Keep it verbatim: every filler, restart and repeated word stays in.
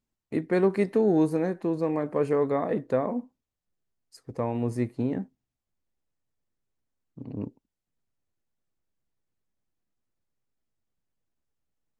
E pelo que tu usa, né? Tu usa mais pra jogar e tal. Escutar uma musiquinha. Hum,